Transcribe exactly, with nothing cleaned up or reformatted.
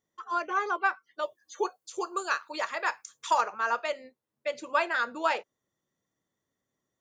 เออได้แล้วแบบแล้วชุดชุดมึงอะกูอยากให้แบบถอดออกมาแล้วเป็นเป็นชุดว่ายน้ำด้วย